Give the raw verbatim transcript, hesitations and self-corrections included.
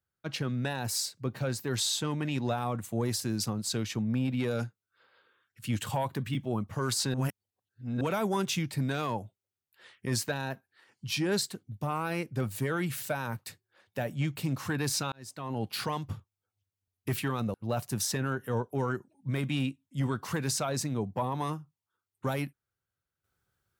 such a mess because there's so many loud voices on social media. If you talk to people in person, what I want you to know is that just by the very fact that you can criticize Donald Trump, if you're on the left of center, or, or maybe you were criticizing Obama, right?